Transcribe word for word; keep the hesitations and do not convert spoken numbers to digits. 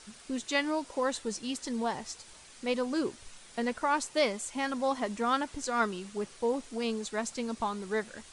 whose general course was east and west, made a loop, and across this Hannibal had drawn up his army with both wings resting upon the river.